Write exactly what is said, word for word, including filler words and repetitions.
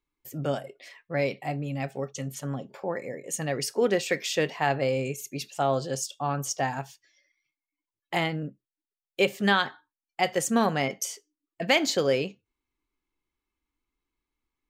But, right, I mean, I've worked in some like poor areas, and every school district should have a speech pathologist on staff. And if not at this moment, eventually,